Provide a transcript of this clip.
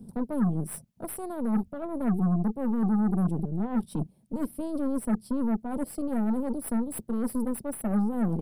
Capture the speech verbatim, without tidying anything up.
Companhias. O senador Paulo Navarro, do P V do Rio Grande do Norte, defende a iniciativa para auxiliar na redução dos preços das passagens aéreas.